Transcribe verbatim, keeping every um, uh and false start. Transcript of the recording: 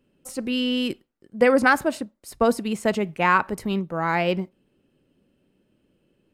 to be there was not supposed to supposed to be such a gap between Bride